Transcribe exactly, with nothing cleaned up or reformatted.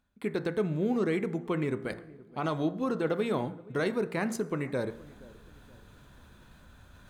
கிட்டத்தட்ட மூணு ride book பண்ணியிருப்பேன். ஆனால் ஒவ்வொரு தடவையும் டிரைவர் கேன்சல் பண்ணிட்டாரு.